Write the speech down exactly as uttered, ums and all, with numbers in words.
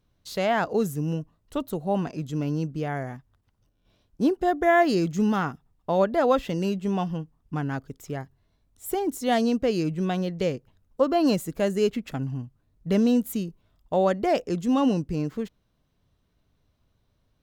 hyɛe a ozi mu toto hɔ ma adwumanyi biara. Nyimpa biara yɛ adwuma a ɔwɔ dɛ wɔhwɛ n'adwuma ho ma na akatua. Sentiri a nyimpa yɛ adwuma nye dɛ obenya sika dze etwitwa no ho. Dɛm nti ɔwɔ dɛ adwuma mu mpanyimfo